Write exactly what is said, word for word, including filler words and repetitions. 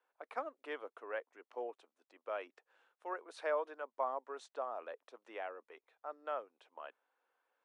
I can't give a correct report of the debate, for it was held in a barbarous dialect of the Arabic, unknown to my